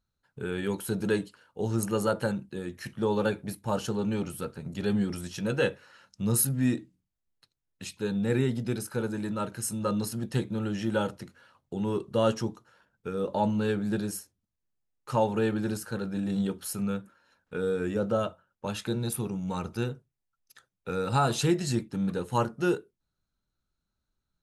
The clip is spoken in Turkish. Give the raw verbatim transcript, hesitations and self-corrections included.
Ee, yoksa direkt o hızla zaten e, kütle olarak biz parçalanıyoruz zaten. Giremiyoruz içine de. Nasıl bir işte nereye gideriz kara deliğin arkasından, nasıl bir teknolojiyle artık onu daha çok e, anlayabiliriz, kavrayabiliriz kara deliğin yapısını. Ee, ya da başka ne sorun vardı? Ee, ha şey diyecektim, bir de farklı